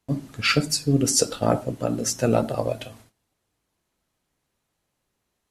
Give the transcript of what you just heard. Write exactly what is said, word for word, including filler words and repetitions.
Geschäftsführer des Zentralverbandes der Landarbeiter.